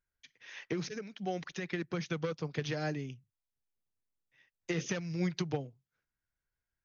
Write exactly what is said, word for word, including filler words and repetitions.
Eu sei que é muito bom, porque tem aquele Push the Button, que é de Alien. Esse é muito bom.